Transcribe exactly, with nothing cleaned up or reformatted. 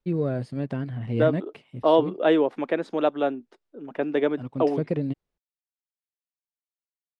ايوه سمعت عنها، هي ده ب... هناك هي في اه السويد. ايوه، في مكان اسمه لابلاند. المكان ده جامد انا كنت قوي. فاكر ان